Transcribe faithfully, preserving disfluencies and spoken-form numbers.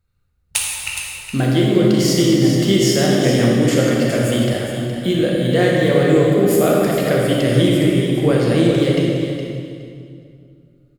Majengo tisini na tisa yaliangushwa katika vita, ila idadi ya waliokufa katika vita hivyo ilikuwa zaidi ya